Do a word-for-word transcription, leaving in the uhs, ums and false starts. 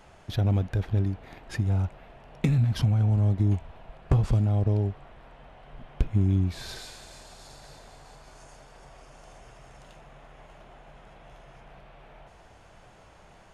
And I'ma definitely see y'all in the next one. I won't argue. But for now though, peace.